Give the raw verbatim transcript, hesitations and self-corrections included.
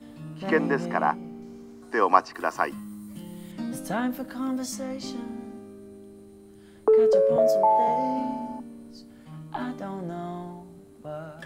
危険ですからでお待ちください。It's time for conversation. Catch up on some things I don't know, but